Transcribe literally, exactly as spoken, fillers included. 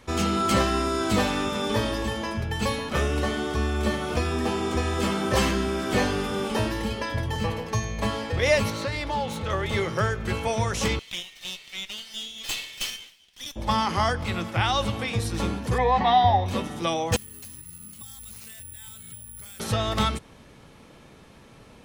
It's the same old story you heard before. She my heart in a thousand pieces and threw them on the floor. Son, I'm